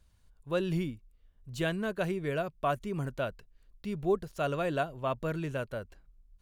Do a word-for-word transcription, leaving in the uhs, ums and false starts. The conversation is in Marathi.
वल्ही, ज्यांना काही वेळा पाती म्हणतात, ती बोट चालवायला वापरली जातात.